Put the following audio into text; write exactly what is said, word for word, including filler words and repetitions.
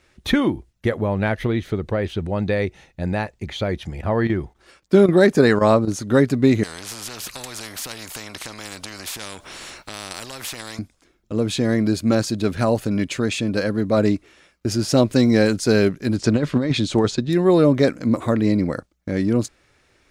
Two Get Well Naturallys for the price of one day, and that excites me. How are you? Doing great today, Rob. It's great to be here. This is just always an exciting thing to come in and do the show. Uh, I love sharing. I love sharing this message of health and nutrition to everybody. This is something, uh, it's a, and it's an information source that you really don't get hardly anywhere. Uh, you don't